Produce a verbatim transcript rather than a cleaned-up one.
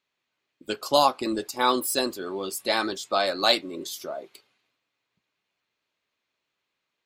The clock in the town center was damaged by a lightning strike.